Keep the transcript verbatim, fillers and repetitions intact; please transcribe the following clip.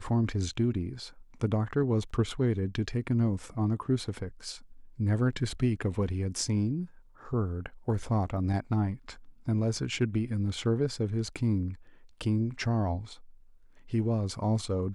performed his duties, the doctor was persuaded to take an oath on a crucifix, never to speak of what he had seen, heard, or thought on that night, unless it should be in the service of his king, King Charles. He was also